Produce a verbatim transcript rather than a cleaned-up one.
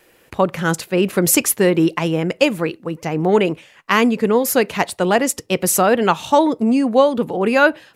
podcast feed from six thirty a m every weekday morning. And you can also catch the latest episode in a whole new world of audio